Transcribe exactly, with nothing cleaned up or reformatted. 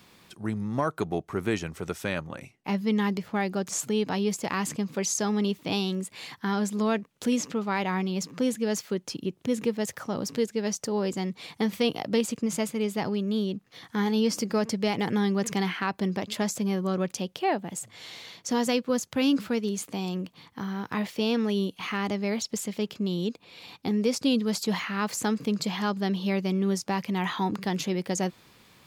Remarkable provision for the family. Every night before I go to sleep, I used to ask him for so many things. I was, Lord, please provide our needs. Please give us food to eat. Please give us clothes. Please give us toys and, and think, basic necessities that we need. And I used to go to bed not knowing what's going to happen, but trusting that the Lord would take care of us. So as I was praying for these things, uh, our family had a very specific need. And this need was to have something to help them hear the news back in our home country, because I